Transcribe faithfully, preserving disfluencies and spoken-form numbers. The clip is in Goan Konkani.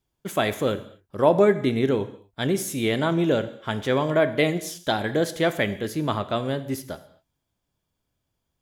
फायफर, रॉबर्ट डी निरो आनी सिएना मिलर हांचे वांगडा डॅन्स स्टारडस्ट ह्या फॅन्टसी महाकाव्यांत दिसता.